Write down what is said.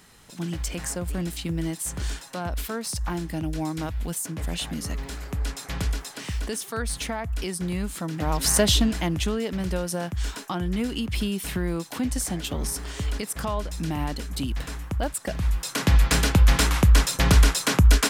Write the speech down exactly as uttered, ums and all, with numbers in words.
when he takes over in a few minutes. But first, I'm gonna warm up with some fresh music. This first track is new from Ralph Session and Juliet Mendoza on a new E P through Quintessentials. It's called Mad Deep. Let's go.